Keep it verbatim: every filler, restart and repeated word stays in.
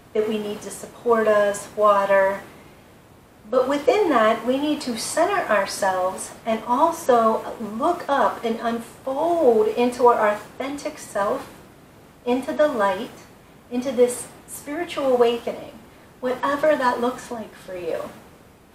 that we need to support us, water. But within that, we need to center ourselves and also look up and unfold into our authentic self, into the light, into this spiritual awakening, whatever that looks like for you.